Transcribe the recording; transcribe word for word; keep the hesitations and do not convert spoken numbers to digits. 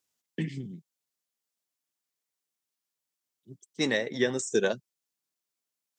İkisine yanı sıra